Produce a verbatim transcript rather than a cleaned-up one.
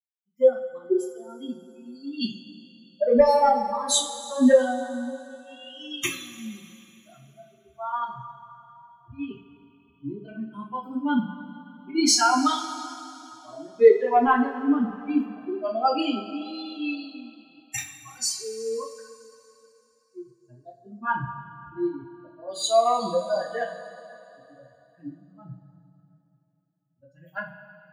Tidak malu sekali. Terbang masuk kandang. Teman-teman. Ini, ini termin apa teman-teman? Ini sama. Warnanya beda warnanya teman-teman. Ih, mana lagi? Masuk. Lihat teman. Nih, kosong, tidak ada. Teman. Kita cari ah.